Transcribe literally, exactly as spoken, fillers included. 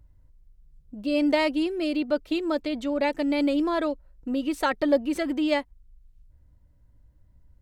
गेंदै गी मेरी बक्खी मते जोरै कन्नै नेईं मारो। मिगी सट्ट लग्गी सकदी ऐ।